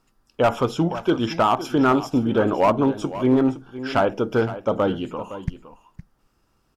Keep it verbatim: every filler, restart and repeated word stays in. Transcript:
Er versuchte, die Staatsfinanzen wieder in Ordnung zu bringen, scheiterte dabei jedoch.